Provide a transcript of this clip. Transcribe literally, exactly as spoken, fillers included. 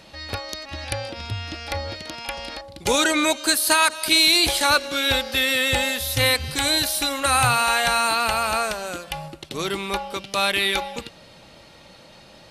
गुरमुख साखी शब्द सिख सुनाया, गुरमुख पर उप